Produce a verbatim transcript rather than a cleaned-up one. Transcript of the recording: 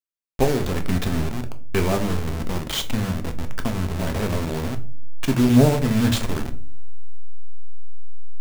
Hold, I continued, elaborating upon a scheme that had come into my head on the way, to do more than this for you.